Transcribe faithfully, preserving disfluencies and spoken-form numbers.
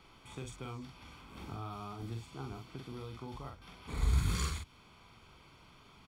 system. Uh, just, I don't know, just a really cool car.